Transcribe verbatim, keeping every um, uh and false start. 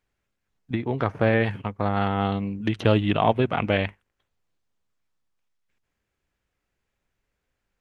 Đi uống cà phê hoặc là đi chơi gì đó với bạn bè.